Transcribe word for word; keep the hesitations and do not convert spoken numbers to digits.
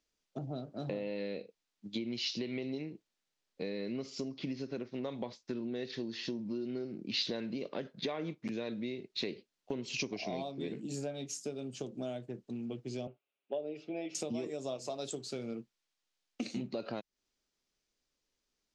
Aha, aha. e, genişlemenin e, nasıl kilise tarafından bastırılmaya çalışıldığının işlendiği acayip güzel bir şey. Konusu çok hoşuma gitti Abi benim. izlemek istedim. Çok merak ettim. Bakacağım. Bana ismini ilk sabah Ya, yazarsan da çok sevinirim. mutlaka